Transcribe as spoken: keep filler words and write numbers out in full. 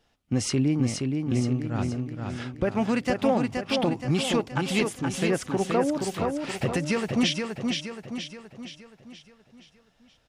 населения, населения Ленинграда. Ленинграда. Поэтому говорить о том, говорить о том что несет ответственность советского руководства, это делать не делать, не делать, не делать, не делать, не делать, не делать.